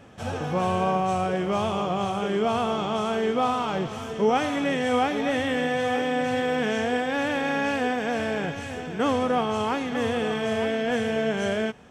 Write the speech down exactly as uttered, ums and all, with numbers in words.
واي واي واي واي ويلي ويلي نور عيني